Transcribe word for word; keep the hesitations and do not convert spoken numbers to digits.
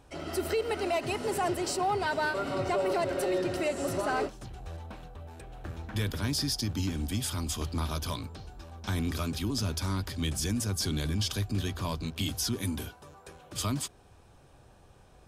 Zufrieden mit dem Ergebnis an sich schon, aber ich habe mich heute ziemlich gequält, muss ich sagen. Der dreißigste B M W Frankfurt Marathon. Ein grandioser Tag mit sensationellen Streckenrekorden geht zu Ende. Frankfurt